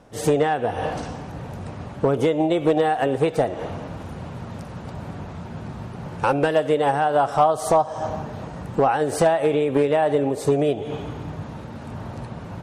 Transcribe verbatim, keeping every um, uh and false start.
اجتنابها وجنبنا الفتن عن بلدنا هذا خاصة وعن سائر بلاد المسلمين.